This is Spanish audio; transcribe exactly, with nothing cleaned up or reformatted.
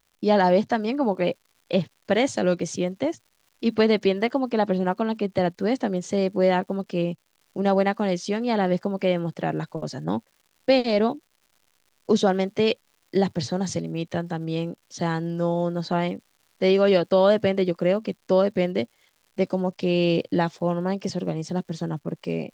y a la vez también como que expresa lo que sientes y pues depende como que la persona con la que interactúes también se puede dar como que una buena conexión y a la vez como que demostrar las cosas, ¿no? Pero usualmente las personas se limitan también, o sea, no, no saben, te digo yo, todo depende, yo creo que todo depende de como que la forma en que se organizan las personas, porque